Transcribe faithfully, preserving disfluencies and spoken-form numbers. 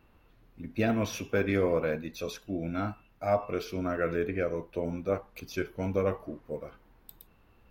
Il piano superiore di ciascuna apre su una galleria rotonda che circonda la cupola.